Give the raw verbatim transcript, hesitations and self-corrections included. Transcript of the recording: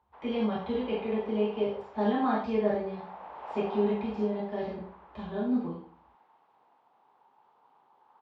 ത്തിലെ മറ്റൊരു കെട്ടിടത്തിലേക്ക് സ്ഥലം മാറ്റിയതറിഞ്ഞ് സെക്യൂരിറ്റി ജീവനക്കാരൻ തളർന്നുപോയി.